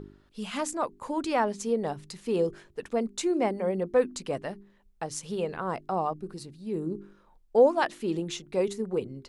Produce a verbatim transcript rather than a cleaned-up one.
He has not cordiality enough to feel that when two men are in a boat together, as he and I are because of you, all that feeling should go to the wind.